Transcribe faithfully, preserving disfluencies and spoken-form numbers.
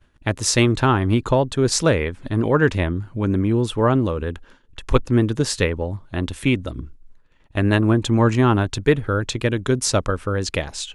At the same time he called to a slave and ordered him, when the mules were unloaded, to put them into the stable and to feed them, and then went to Morgiana to bid her to get a good supper for his guest.